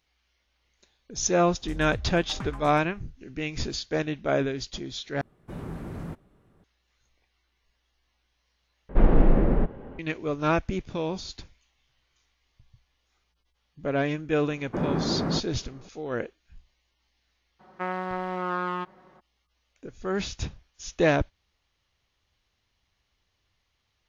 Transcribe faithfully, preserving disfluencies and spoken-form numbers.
The cells do not touch the bottom. They're being suspended by those two straps. Unit will not be pulsed, but I am building a pulse system for it. The first step